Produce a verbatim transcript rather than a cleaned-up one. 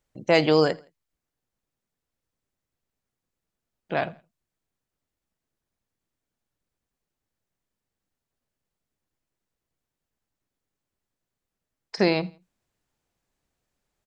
te ayude, claro. Sí,